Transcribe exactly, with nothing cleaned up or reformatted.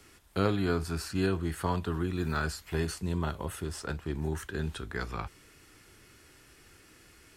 Earlier this year we found a really nice place near my office and we moved in together.